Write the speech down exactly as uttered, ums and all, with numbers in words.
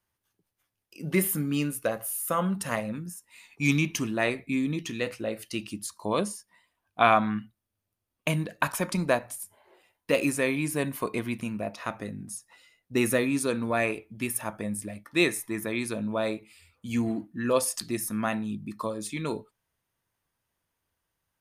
This means that sometimes you need to life, you need to let life take its course, um, and accepting that there is a reason for everything that happens. There's a reason why this happens like this. There's a reason why you lost this money because, you know,